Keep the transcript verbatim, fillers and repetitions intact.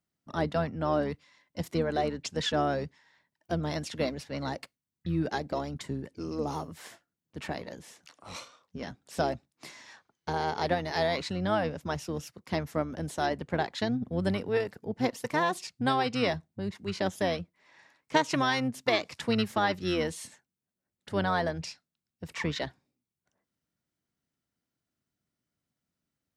I don't know if they're related to the show. On my Instagram, just being like, you are going to love The Traitors. Yeah, so uh, I don't I don't actually know if my source came from inside the production or the network or perhaps the cast. No idea. We, we shall see. Cast your minds back twenty-five years to an island of treasure.